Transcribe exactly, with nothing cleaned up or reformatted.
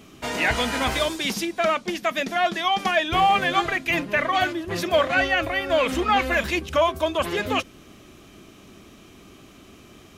Y a continuación visita la pista central de Oh My Lord, el hombre que enterró al mismísimo Ryan Reynolds, un Alfred Hitchcock con doscientos...